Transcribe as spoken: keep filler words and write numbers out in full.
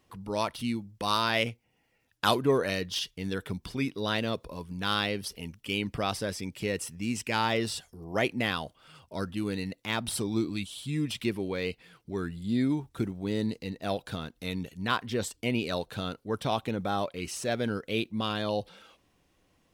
brought to you by Outdoor Edge in their complete lineup of knives and game processing kits. These guys right now are doing an absolutely huge giveaway where you could win an elk hunt, and not just any elk hunt. We're talking about a seven or eight mile